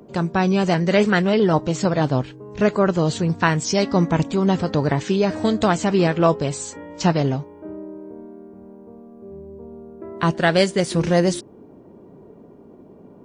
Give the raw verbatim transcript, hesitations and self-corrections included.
campaña de Andrés Manuel López Obrador, recordó su infancia y compartió una fotografía junto a Xavier López, Chabelo. A través de sus redes